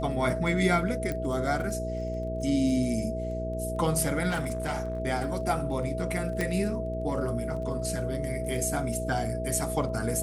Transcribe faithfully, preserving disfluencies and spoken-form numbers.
como es muy viable que tú agarres y conserven la amistad de algo tan bonito que han tenido, por lo menos conserven esa amistad, esa fortaleza.